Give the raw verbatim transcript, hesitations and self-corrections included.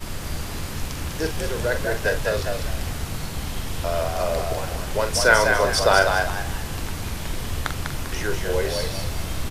This is a record that does uh, one, one sound, one style. Is your voice.